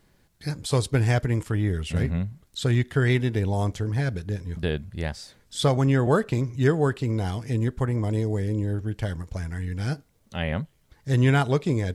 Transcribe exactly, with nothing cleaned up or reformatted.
Yeah. So it's been happening for years, right? Mm-hmm. So you created a long-term habit, didn't you? Did, yes. So when you're working, you're working now and you're putting money away in your retirement plan, are you not? I am. And you're not looking at